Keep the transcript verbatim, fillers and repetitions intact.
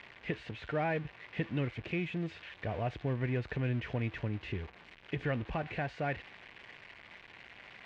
hit subscribe, hit notifications. Got lots more videos coming in twenty twenty-two. If you're on the podcast side,